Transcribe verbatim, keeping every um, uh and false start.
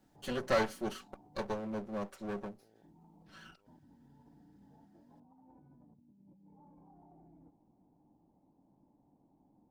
Kili Tayfur. Adamın adını hatırladım.